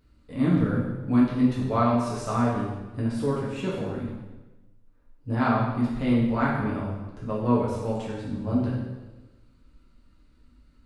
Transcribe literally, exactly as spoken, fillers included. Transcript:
Amber went into wild society in a sort of chivalry. Now he's paying blackmail to the lowest vultures in London.